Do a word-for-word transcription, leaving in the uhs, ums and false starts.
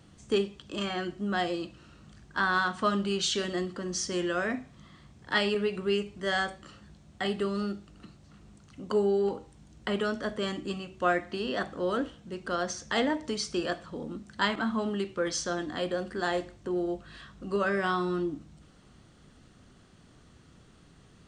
stick and my uh, foundation and concealer. I regret that I don't go I don't attend any party at all because I love to stay at home. I'm a homely person. I don't like to go around